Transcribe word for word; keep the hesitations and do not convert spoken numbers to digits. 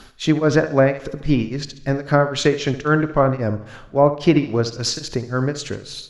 She was at length appeased, and the conversation turned upon him while Kitty was assisting her mistress.